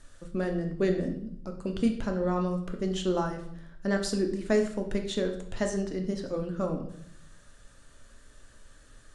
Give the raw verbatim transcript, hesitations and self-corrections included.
of men and women, a complete panorama of provincial life, an absolutely faithful picture of the peasant in his own home.